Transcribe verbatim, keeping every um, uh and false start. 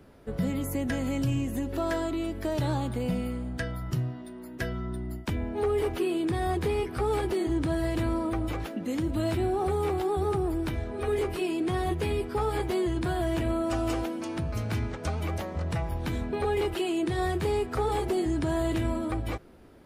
फिर से दहलीज पार करा दे, मुड़ के ना देखो दिल भरो दिल भरो, मुड़ के ना देखो दिल भरो, मुड़ के ना देखो दिल भरो।